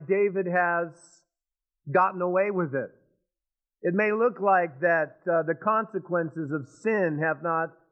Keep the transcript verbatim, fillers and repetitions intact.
David has gotten away with it. It may look like that uh, the consequences of sin have not